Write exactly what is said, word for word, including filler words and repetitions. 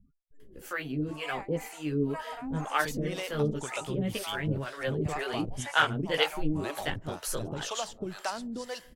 for you, you know, if you um, are starting to feel a little cranky, and I think for anyone really, truly, um, that if we move, that helps a lot.